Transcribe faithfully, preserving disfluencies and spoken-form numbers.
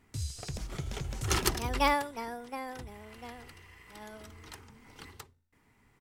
No, no, no, no, no, no, no.